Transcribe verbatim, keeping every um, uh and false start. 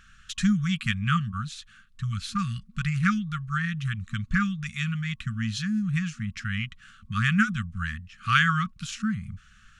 too weak in numbers to assault, but he held the bridge and compelled the enemy to resume his retreat by another bridge higher up the stream.